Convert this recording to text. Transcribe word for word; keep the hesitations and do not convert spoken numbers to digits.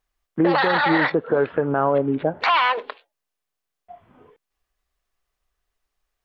Please don't use the cursor now, Anita.